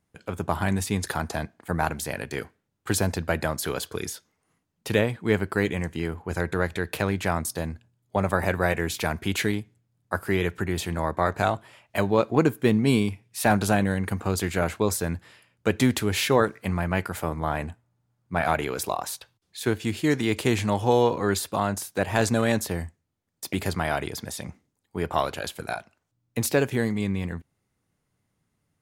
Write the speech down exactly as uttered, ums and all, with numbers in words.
of the behind-the-scenes content for Madame Xanadu, presented by Don't Sue Us, Please. Today, we have a great interview with our director, Kelly Johnston, one of our head writers, John Petrie, our creative producer, Nora Barpal, and what would have been me, sound designer and composer Josh Wilson, but due to a short in my microphone line, my audio is lost. So if you hear the occasional hole or response that has no answer, it's because my audio is missing. We apologize for that. Instead of hearing me in the interview,